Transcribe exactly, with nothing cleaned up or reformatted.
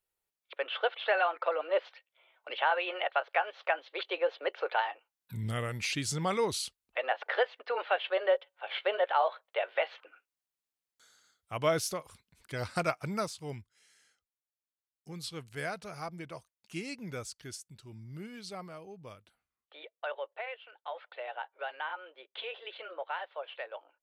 Ich bin Schriftsteller und Kolumnist und ich habe Ihnen etwas ganz, ganz Wichtiges mitzuteilen. Na, dann schießen Sie mal los. Wenn das Christentum verschwindet, verschwindet auch der Westen. Aber es ist doch gerade andersrum. Unsere Werte haben wir doch gegen das Christentum mühsam erobert. Die europäischen Aufklärer übernahmen die kirchlichen Moralvorstellungen